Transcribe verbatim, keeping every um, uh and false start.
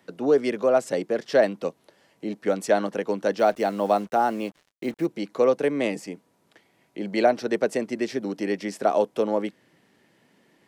due virgola sei per cento. Il più anziano tra i contagiati ha novanta anni, il più piccolo tre mesi. Il bilancio dei pazienti deceduti registra otto nuovi